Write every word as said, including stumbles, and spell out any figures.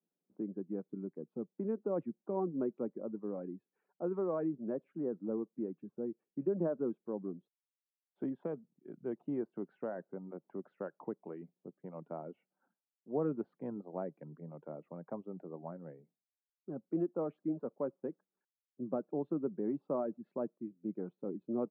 things that you have to look at. So Pinotage you can't make like other varieties. Other varieties naturally have lower pHs, so you don't have those problems. So you said the key is to extract, and to extract quickly with Pinotage. What are the skins like in Pinotage when it comes into the winery? Now, Pinotage skins are quite thick, but also the berry size is slightly bigger, so it's not